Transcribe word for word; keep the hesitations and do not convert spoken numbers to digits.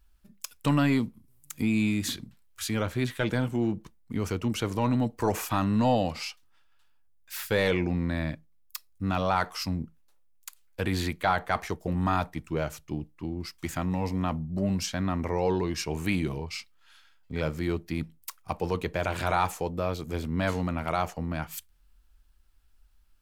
Το να οι, οι συγγραφείς, οι καλλιτέχνες που υιοθετούν ψευδόνυμο προφανώς θέλουν να αλλάξουν ριζικά κάποιο κομμάτι του εαυτού τους, πιθανώς να μπουν σε έναν ρόλο ισοβίος, δηλαδή ότι από εδώ και πέρα γράφοντας δεσμεύομαι να γράφω με αυτό